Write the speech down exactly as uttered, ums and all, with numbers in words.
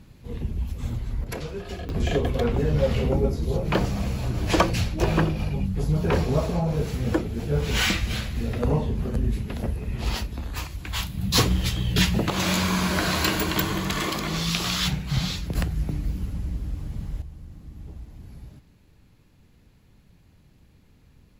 Еще отдельно отжималась ситуация. Посмотрите, лапного нет, ребята, я давал тут продлить.